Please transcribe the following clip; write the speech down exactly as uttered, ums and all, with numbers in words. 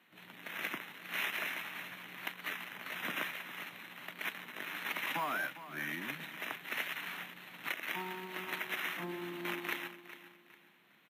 Quiet, please.